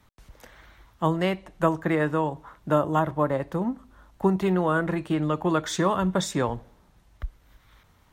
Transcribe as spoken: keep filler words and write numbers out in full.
El nét del creador de l'Arboretum continua enriquint la col·lecció amb passió.